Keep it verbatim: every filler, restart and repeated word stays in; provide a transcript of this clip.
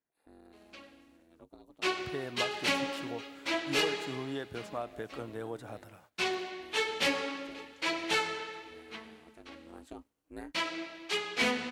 앞에 맞게 지키고 이월 주위의 벼슬 앞에 그걸 내고자 하더라. 어쨌든 맞아. 네.